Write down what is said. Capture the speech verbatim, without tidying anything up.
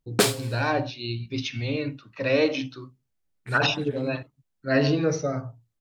oportunidade, investimento, crédito. Na China, né? Imagina só.